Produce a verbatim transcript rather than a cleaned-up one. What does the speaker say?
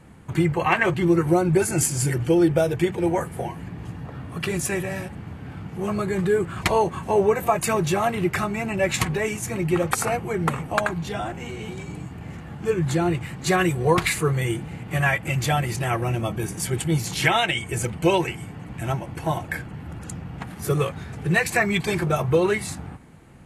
People, I know people that run businesses that are bullied by the people that work for them. I can't say that. What am I going to do? Oh, oh, what if I tell Johnny to come in an extra day? He's going to get upset with me. Oh, Johnny. Little Johnny. Johnny works for me, and I and Johnny's now running my business, which means Johnny is a bully, and I'm a punk. So look, the next time you think about bullies,